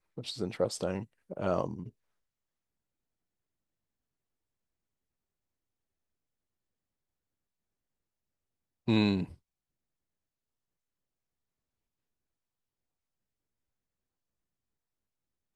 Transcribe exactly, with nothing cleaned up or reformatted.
which is interesting. Um, mm,